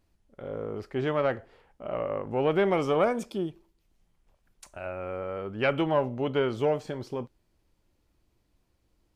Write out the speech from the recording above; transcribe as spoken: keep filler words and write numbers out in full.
Скажімо так, Володимир Зеленський, я думав, буде зовсім слабкий.